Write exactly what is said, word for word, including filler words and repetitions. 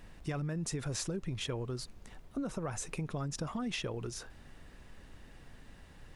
The alimentive has sloping shoulders, and the thoracic inclines to high shoulders.